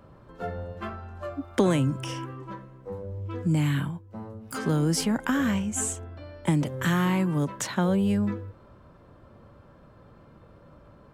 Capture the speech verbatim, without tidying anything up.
Blink. Now, close your eyes, and I will tell you